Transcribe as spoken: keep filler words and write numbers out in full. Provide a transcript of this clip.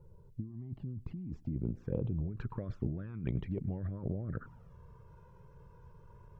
You were making tea, Stephen said, and went across the landing to get more hot water.